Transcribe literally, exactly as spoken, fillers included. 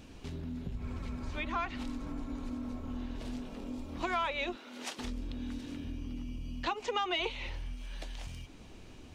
Sweetheart? Where are you? Come to Mummy.